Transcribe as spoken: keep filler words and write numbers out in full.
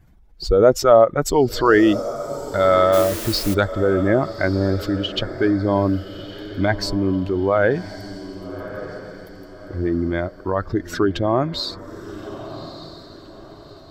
So that's uh, that's all three uh, pistons activated now, and then if we just chuck these on maximum delay, hitting them out, right click three times,